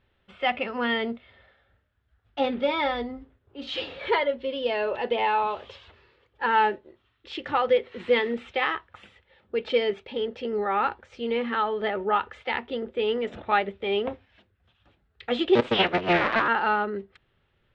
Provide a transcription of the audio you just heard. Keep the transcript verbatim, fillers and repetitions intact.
second one. And then she had a video about, uh, she called it Zen Stacks, which is painting rocks. You know how the rock stacking thing is quite a thing. As you can see over here, I, um,